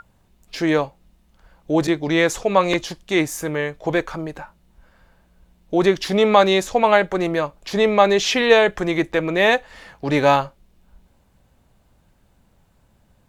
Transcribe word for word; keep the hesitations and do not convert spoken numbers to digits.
주여, 오직 우리의 소망이 주께 있음을 고백합니다. 오직 주님만이 소망할 뿐이며 주님만이 신뢰할 뿐이기 때문에 우리가